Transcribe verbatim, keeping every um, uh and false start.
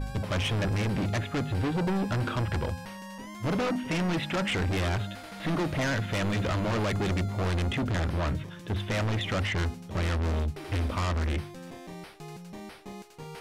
a question that made the experts visibly uncomfortable. What about family structure, he asked. Single-parent families are more likely to be poor than two-parent ones. Does family structure play a role in poverty?